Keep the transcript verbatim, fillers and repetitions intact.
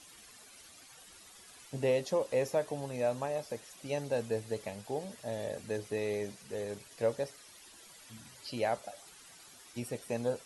De hecho, esa comunidad maya se extiende desde Cancún, eh, desde, de- creo que es Chiapas, y se extiende